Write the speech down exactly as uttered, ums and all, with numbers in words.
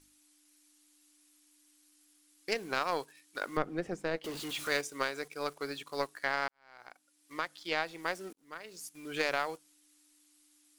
Penal? Nessa série que a gente conhece mais aquela coisa de colocar maquiagem mais, mais no geral